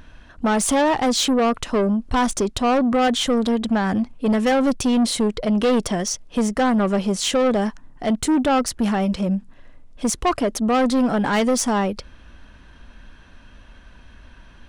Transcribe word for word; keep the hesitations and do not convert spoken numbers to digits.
Marcella, as she walked home, passed a tall, broad-shouldered man in a velveteen suit and gaiters, his gun over his shoulder, and two dogs behind him, his pockets bulging on either side.